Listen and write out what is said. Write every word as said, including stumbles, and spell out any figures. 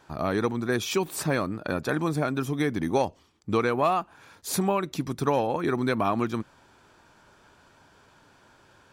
아, 여러분들의 숏 사연, 아, 짧은 사연들 소개해드리고 노래와 스몰 기프트로 여러분들의 마음을 좀